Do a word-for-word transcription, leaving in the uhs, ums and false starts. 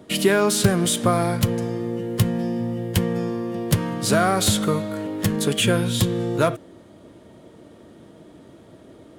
Chtěl jsem spát, záskok, co čas